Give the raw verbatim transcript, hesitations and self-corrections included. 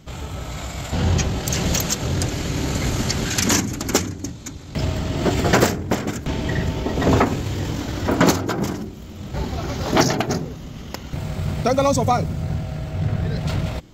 ten gallons of oil.